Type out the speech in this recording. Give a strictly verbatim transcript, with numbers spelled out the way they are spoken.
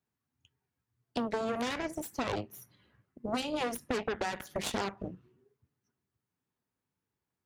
In the United States, we use paperbacks for shopping.